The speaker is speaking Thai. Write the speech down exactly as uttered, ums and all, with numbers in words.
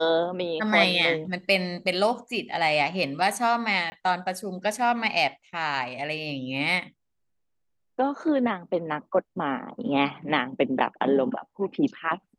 อมีทำไมอ่ะคนหนึ่งมันเป็นเป็นโรคจิตอะไรอ่ะเห็นว่าชอบมาตอนประชุมก็ชอบมาแอบถ่ายอะไรอย่างเงี้ยก็คือนางเป็นนักกฎหมายไงนางเป็นแบบอารมณ์แบบผู้พิพากษา